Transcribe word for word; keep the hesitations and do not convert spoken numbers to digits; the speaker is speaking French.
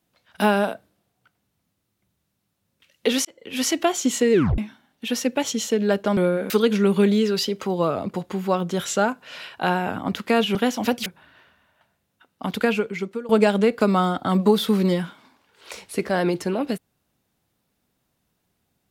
Euh, je sais, je sais pas si c'est, je sais pas si c'est de l'atteindre. Il faudrait que je le relise aussi pour pour pouvoir dire ça. Euh, en tout cas, je reste. En fait, en tout cas, je, je peux le regarder comme un, un beau souvenir. C'est quand même étonnant parce